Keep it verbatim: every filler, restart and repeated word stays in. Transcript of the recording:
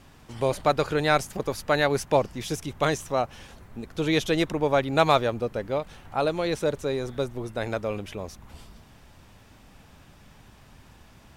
Bo spadochroniarstwo to wspaniały sport i wszystkich Państwa, którzy jeszcze nie próbowali, namawiam do tego, ale moje serce jest bez dwóch zdań na Dolnym Śląsku.